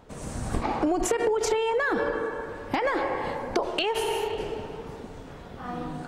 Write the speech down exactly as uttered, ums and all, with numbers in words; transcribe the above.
मुझसे पूछ रही है ना, है ना, तो इफ